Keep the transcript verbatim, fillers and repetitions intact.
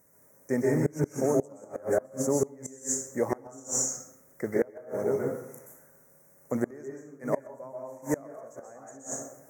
den himmlischen Thronsaal, ja, so wie es Johannes gewährt wurde. Und wir lesen in Offenbarung vier, Vers eins,